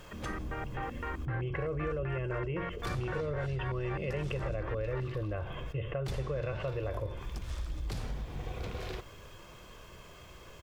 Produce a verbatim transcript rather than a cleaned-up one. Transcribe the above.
Mikrobiologian aldiz, mikroorganismoen ereinketarako erabiltzen da, estaltzeko erraza delako.